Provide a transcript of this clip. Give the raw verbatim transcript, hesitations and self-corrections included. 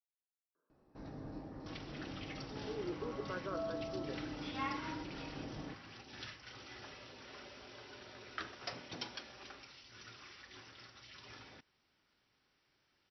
Идите, пожалуйста, отсюда.